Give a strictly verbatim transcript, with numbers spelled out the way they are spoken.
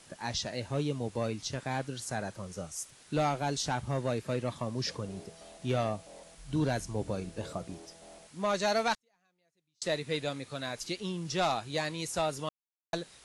اشعه های موبایل چقدر سرطانزاست. لااقل شبها وای فای را خاموش کنید یا دور از موبایل بخوابید. ماجرا وقتی اهمیت بیشتری پیدا می کند که اینجا یعنی سازمان